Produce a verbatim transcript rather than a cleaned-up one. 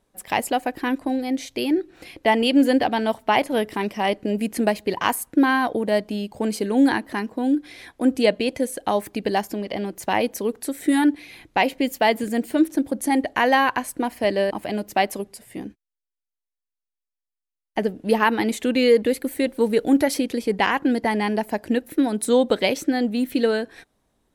Herz-Kreislauf-Erkrankungen entstehen. Daneben sind aber noch weitere Krankheiten, wie zum Beispiel Asthma oder die chronische Lungenerkrankung und Diabetes auf die Belastung mit N O zwei zurückzuführen. Beispielsweise sind fünfzehn Prozent aller Asthmafälle auf N O zwei zurückzuführen. Also wir haben eine Studie durchgeführt, wo wir unterschiedliche Daten miteinander verknüpfen und so berechnen, wie viele